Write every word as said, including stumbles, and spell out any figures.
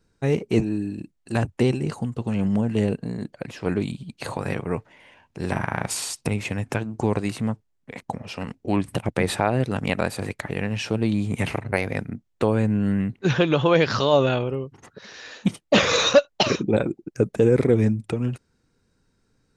cae el, la tele junto con el mueble al, al suelo y, y joder, bro. Las televisiones están gordísimas, es como son ultra pesadas, la mierda esa se cayó en el suelo y reventó en... No me jodas, bro. La, la tele reventó en el